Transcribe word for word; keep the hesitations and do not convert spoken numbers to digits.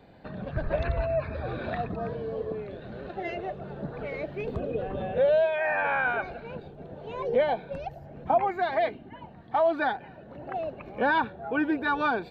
Yeah. How was that? Hey, how was that? Good. Yeah? What do you think that was?